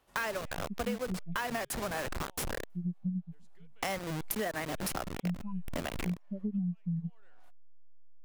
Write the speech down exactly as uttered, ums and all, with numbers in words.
I don't know, but it was, I met someone at a concert, and then I never saw them again in my life.